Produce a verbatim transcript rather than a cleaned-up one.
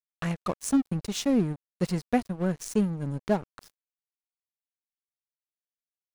I have got something to show you that is better worth seeing than the ducks."